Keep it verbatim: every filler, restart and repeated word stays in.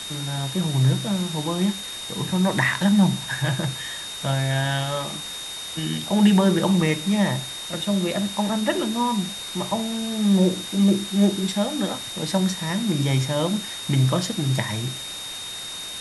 là cái hồ nước ờ, hồ bơi á. Ủa, sao nó đã lắm không. Rồi ờ, ừ, ông đi bơi vì ông mệt nha, rồi xong về ăn ông ăn rất là ngon, mà ông ngủ ngủ ngủ cũng sớm nữa, rồi xong sáng mình dậy sớm, mình có sức mình chạy.